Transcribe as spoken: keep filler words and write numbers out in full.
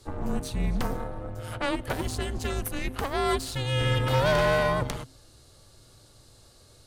我寂寞，爱太深就最怕失落。